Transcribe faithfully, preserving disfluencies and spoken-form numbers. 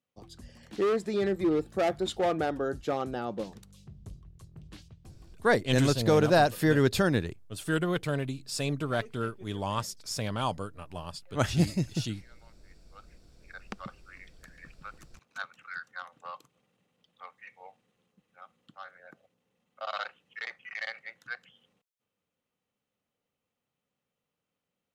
Here's the interview with Practice Squad member John Nowbone. Great, and let's go to that, Fear to Eternity. It was Fear to Eternity, same director. We lost Sam Albert, not lost, but she... she